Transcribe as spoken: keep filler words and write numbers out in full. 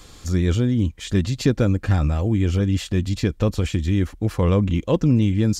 Jeżeli śledzicie ten kanał, jeżeli śledzicie to, co się dzieje w ufologii od mniej więcej